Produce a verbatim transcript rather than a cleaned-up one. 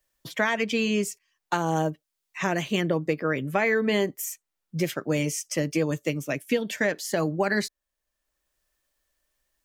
strategies of how to handle bigger environments, different ways to deal with things like field trips. So what are